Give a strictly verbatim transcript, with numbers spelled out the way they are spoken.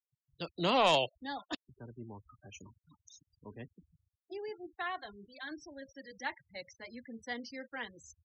No. No. No. You've got to be more professional. Okay? You even fathom the unsolicited deck pics that you can send to your friends.